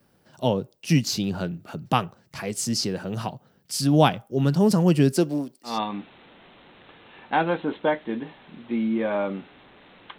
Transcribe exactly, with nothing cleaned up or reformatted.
哦，剧情很很棒，台词写得很好之外，我们通常会觉得这部。Um, as I suspected, the um,